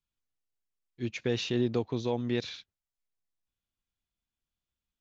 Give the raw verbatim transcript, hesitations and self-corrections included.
üç, beş, yedi, dokuz, on bir.